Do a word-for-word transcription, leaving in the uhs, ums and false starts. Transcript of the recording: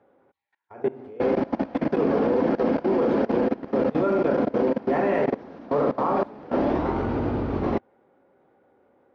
ಅದಕ್ಕೆ ದಿವಂಗತರು ಯಾರೇ ಅವರ ಭಾವಚಿತ್ರ